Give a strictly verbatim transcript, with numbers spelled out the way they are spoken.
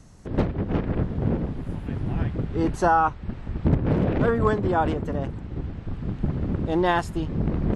It's uh, very windy out here today and nasty.